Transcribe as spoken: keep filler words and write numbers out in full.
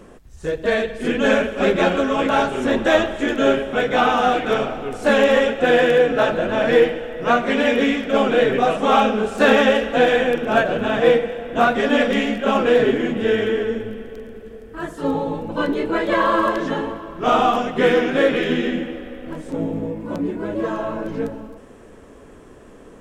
C'était une frégate Lola, c'était une frégate, c'était la Danaé, la Guénérie dans les basses voiles, c'était la Danaé, la Guénérie dans les huniers. À son premier voyage, la Guénérie, à son premier voyage.